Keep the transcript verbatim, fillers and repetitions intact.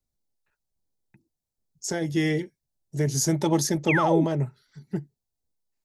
O sea que del sesenta por ciento más humano.